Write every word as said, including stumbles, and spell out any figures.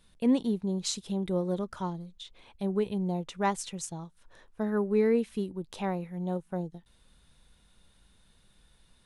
In the evening she came to a little cottage, and went in there to rest herself, for her weary feet would carry her no further.